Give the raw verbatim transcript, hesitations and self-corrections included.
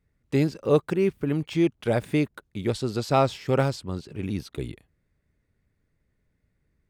تہنٛز ٲخری فلم چھِ 'ٹریفک'، یۄس زٕساس شُراہ ہَس منٛز ریلیز گٔیہِ۔